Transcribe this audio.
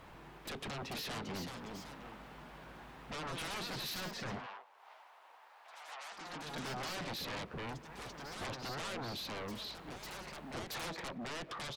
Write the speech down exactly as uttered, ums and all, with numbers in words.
to twenty-seven. Now Joseph said to divide the circle, was to line themselves and take up their cross